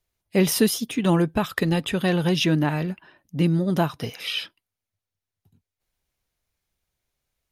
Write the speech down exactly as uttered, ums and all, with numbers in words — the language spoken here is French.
Elle se situe dans le parc naturel régional des Monts d'Ardèche.